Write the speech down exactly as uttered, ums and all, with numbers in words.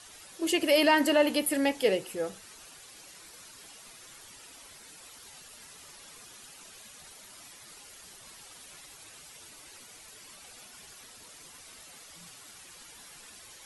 Bu şekilde eğlenceli hale getirmek gerekiyor.